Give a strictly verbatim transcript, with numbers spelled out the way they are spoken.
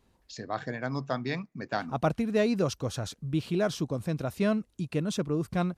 se va generando también metano. A partir de ahí, dos cosas: vigilar su concentración y que no se produzcan